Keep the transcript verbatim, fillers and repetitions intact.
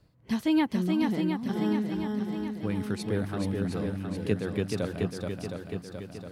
Nothing at the nothing, nothing, nothing, nothing, nothing, nothing. Waiting for Spirit House to get their good stuff, good stuff, good stuff, good stuff.